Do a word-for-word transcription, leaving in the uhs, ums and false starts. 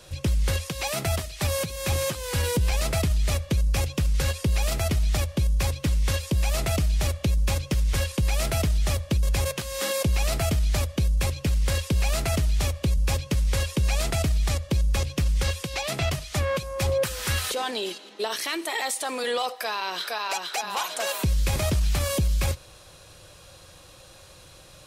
Johnny, la gente está muy loca.